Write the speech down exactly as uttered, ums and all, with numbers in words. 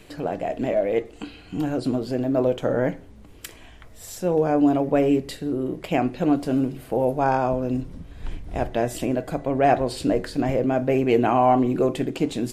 till I got married. My husband was in the military. So I went away to Camp Pendleton for a while, and after I seen a couple of rattlesnakes and I had my baby in the arm, you go to the kitchen